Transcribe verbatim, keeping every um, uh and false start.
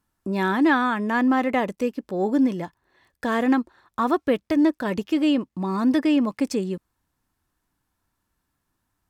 ഞാൻ ആ അണ്ണാന്മാരുടെ അടുത്തേക്ക് പോകുന്നില്ല, കാരണം അവ പെട്ടെന്ന് കടിക്കുകയും മാന്തുകയും ഒക്കെ ചെയ്യും.